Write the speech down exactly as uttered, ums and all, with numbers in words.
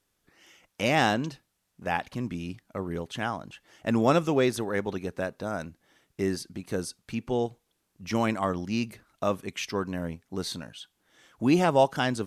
And that can be a real challenge. And one of the ways that we're able to get that done is because people join our League of Extraordinary Listeners. We have all kinds of